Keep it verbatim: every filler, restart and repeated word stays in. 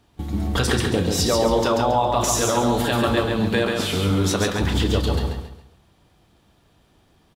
Presque toute ta vie. Si en enterrement, à part c'est vraiment mon frère, ma mère et mon père, je, ça va être compliqué d'y retourner.